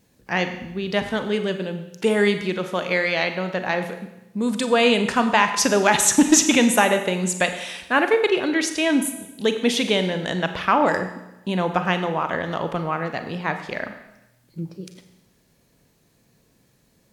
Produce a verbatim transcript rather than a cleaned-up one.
I we definitely live in a very beautiful area. I know that I've moved away and come back to the West Michigan side of things, but not everybody understands Lake Michigan and, and the power, you know, behind the water and the open water that we have here. Indeed.